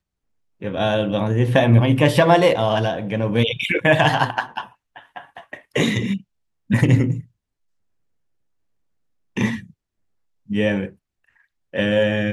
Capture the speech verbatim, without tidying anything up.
يبقى البرازيل في أمريكا الشمالية، اه لا الجنوبية. جامد.